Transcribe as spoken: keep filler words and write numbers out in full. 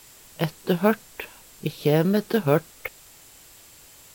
Etter hørt, vi kjem etter hørt.